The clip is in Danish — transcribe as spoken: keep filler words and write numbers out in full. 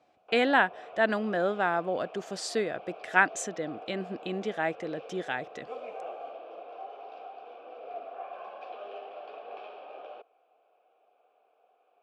Eller der er nogle madvarer, hvor at du forsøger at begrænse dem, enten indirekte eller direkte.